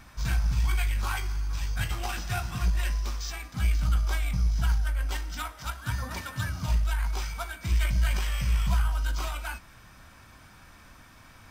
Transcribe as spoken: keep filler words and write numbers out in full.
We make it hype, and you want to step like this. Shane plays on the fade, fast like a ninja, cut like a razor blade so fast. I'm the D J say, wow, with the drug.